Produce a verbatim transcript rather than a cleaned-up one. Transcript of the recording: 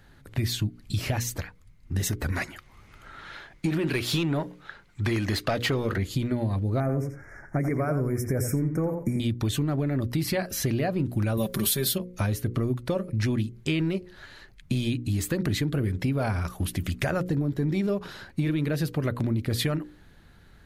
de su hijastra de ese tamaño. Irving Regino, del despacho Regino Abogados, ha llevado este asunto y pues una buena noticia, se le ha vinculado a proceso a este productor, Yuri N., y, y está en prisión preventiva justificada, tengo entendido. Irving, gracias por la comunicación.